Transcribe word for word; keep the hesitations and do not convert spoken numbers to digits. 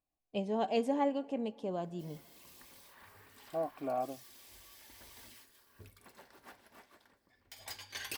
Eso, eso es algo que me quedó a Jimmy. No, claro.